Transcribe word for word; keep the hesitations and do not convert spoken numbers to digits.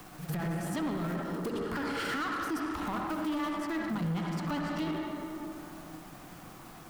Very similar, which perhaps is part of the answer to my next question.